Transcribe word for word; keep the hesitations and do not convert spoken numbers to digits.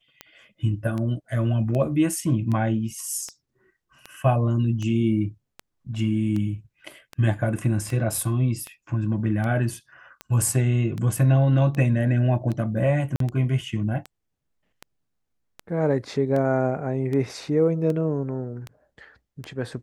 Então, é uma boa via sim, mas falando de, de mercado financeiro, ações, fundos imobiliários, você, você não, não tem, né, nenhuma conta aberta, nunca investiu, né? Cara, de chegar a investir, eu ainda não, não, não tive essa